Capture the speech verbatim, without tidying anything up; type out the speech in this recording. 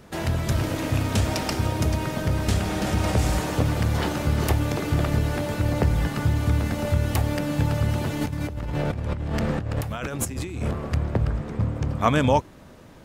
madam CG, हमें मौका